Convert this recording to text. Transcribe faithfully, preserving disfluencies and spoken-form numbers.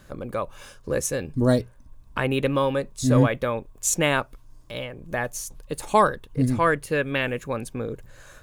them and go, listen, right. I need a moment so mm-hmm. I don't snap. And that's, it's hard. It's mm-hmm. hard to manage one's mood.